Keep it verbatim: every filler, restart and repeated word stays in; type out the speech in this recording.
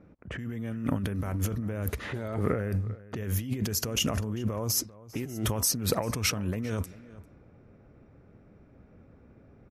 Tübingen und in Baden-Württemberg ja. äh, der Wiege des deutschen Automobilbaus ist trotzdem das Auto schon längere